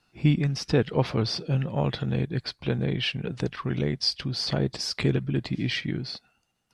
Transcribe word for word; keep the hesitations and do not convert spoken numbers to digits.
He instead offers an alternate explanation that relates to site scalability issues.